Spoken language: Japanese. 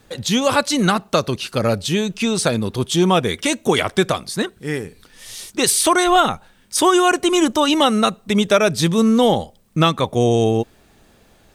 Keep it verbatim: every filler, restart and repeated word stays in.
じゅうはちになった時からじゅうきゅうさいの途中まで結構やってたんですね、ええ、でそれはそう言われてみると今になってみたら自分のなんかこう